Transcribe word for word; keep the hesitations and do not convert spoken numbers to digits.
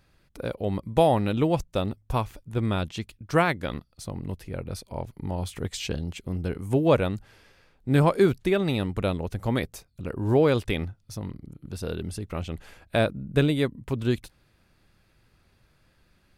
om barnlåten Puff the Magic Dragon som noterades av Master Exchange under våren. Nu har utdelningen på den låten kommit, eller royaltyn som vi säger i musikbranschen. Den ligger på drygt